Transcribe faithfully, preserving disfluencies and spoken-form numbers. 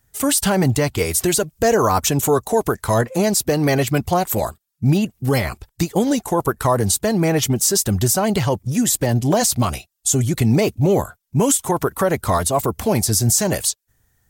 First time in decades, there's a better option for a corporate card and spend management platform. Meet Ramp, the only corporate card and spend management system designed to help you spend less money so you can make more. Most corporate credit cards offer points as incentives.